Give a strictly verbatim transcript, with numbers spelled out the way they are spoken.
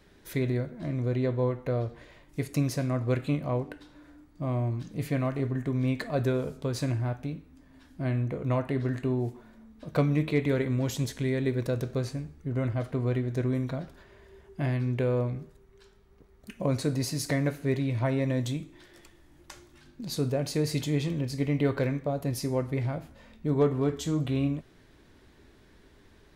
failure and worry about uh, if things are not working out, um, if you're not able to make other person happy and not able to communicate your emotions clearly with other person, you don't have to worry with the Ruin card. And um, also this is kind of very high energy. So that's your situation. Let's get into your current path and see what we have. You got Virtue, Gain,